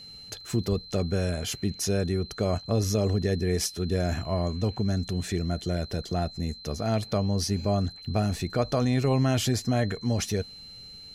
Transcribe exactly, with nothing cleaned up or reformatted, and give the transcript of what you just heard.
futotta be Spitzer Jutka azzal, hogy egyrészt ugye a dokumentumfilmet lehetett látni itt az Árta moziban Bánffy Katalinról, másrészt meg most jött